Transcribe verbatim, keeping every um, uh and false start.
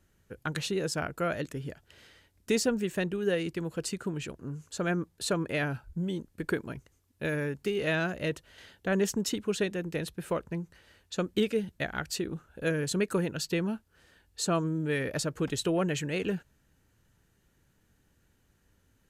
engagerer sig og gør alt det her. Det, som vi fandt ud af i Demokratikommissionen, som er, som er min bekymring, øh, det er, at der er næsten ti procent af den danske befolkning, som ikke er aktiv, øh, som ikke går hen og stemmer, som øh, altså på det store nationale